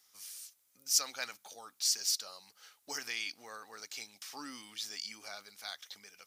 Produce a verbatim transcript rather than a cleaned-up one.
some kind of court system where they where where the king proves that you have in fact committed a